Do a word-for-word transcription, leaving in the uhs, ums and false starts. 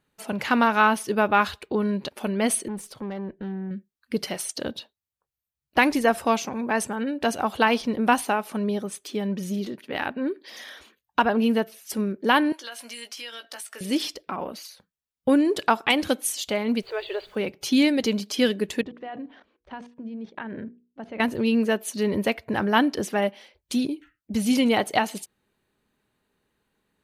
von Kameras überwacht und von Messinstrumenten getestet. Dank dieser Forschung weiß man, dass auch Leichen im Wasser von Meerestieren besiedelt werden. Aber im Gegensatz zum Land lassen diese Tiere das Gesicht aus. Und auch Eintrittsstellen, wie zum Beispiel das Projektil, mit dem die Tiere getötet werden, tasten die nicht an. Was ja ganz im Gegensatz zu den Insekten am Land ist, weil die besiedeln ja als erstes.